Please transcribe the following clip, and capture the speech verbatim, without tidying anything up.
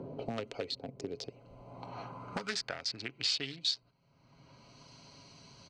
apply post activity. What this does is it receives